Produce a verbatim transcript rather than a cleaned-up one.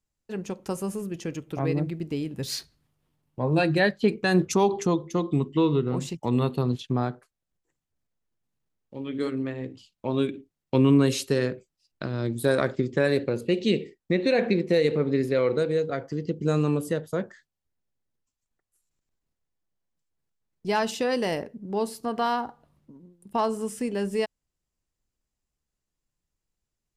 Çok tasasız bir çocuktur. Benim Allah. gibi değildir. Vallahi gerçekten çok çok çok mutlu O olurum şekilde. onunla tanışmak, onu görmek, onu onunla işte e, güzel aktiviteler yaparız. Peki ne tür aktivite yapabiliriz ya orada? Biraz aktivite planlaması yapsak. Ya şöyle, Bosna'da fazlasıyla